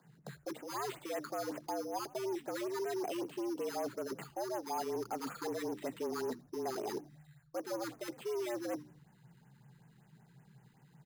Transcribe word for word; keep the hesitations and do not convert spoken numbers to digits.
Its last year closed a whopping three hundred eighteen deals with a total volume of one hundred fifty-one million dollars. With over fifteen years of